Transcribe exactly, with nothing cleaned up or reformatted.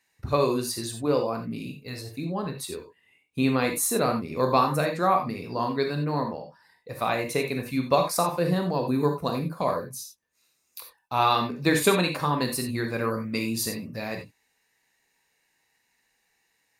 pose his will on me as if he wanted to. He might sit on me or bonsai drop me longer than normal if I had taken a few bucks off of him while we were playing cards. Um, there's so many comments in here that are amazing that